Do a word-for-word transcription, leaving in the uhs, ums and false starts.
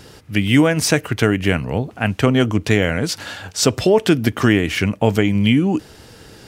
The U N Secretary General, Antonio Guterres, supported the creation of a new